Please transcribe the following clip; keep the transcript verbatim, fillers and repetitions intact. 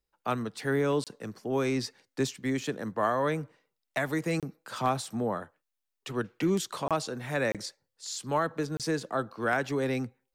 on materials, employees, distribution, and borrowing, everything costs more. To reduce costs and headaches, smart businesses are graduating